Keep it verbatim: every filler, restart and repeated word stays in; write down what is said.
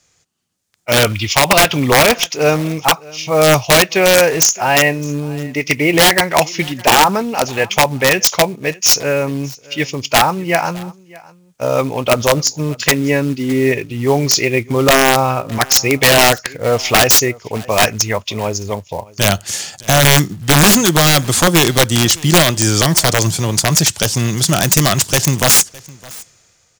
Ähm, die Vorbereitung läuft. Ähm, ab äh, heute ist ein D T B-Lehrgang auch für die Damen. Also der Torben Belz kommt mit ähm, vier, fünf Damen hier an. Ähm, und ansonsten trainieren die, die Jungs Erik Müller, Max Rehberg äh, fleißig und bereiten sich auf die neue Saison vor. Ja, ähm, wir müssen über, bevor wir über die Spieler und die Saison zwanzig fünfundzwanzig sprechen, müssen wir ein Thema ansprechen, was